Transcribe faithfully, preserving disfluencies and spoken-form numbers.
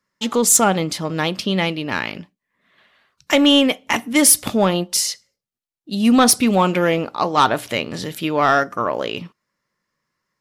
son until nineteen ninety-nine. I mean, at this point, you must be wondering a lot of things if you are a girly.